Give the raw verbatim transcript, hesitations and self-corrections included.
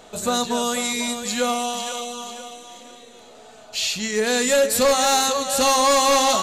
فما اینجا شیعه تو هم تا